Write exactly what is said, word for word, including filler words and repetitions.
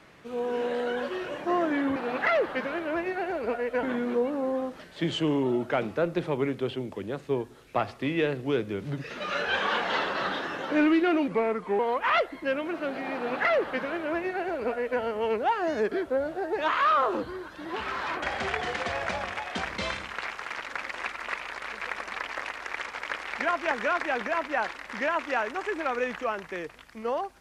Si su cantante favorito es un coñazo, pastillas, weather. Él vino en un barco. ¡Ay! De nombre sanguíneo. Gracias, gracias, gracias, gracias. No sé si lo habré dicho antes, ¿no?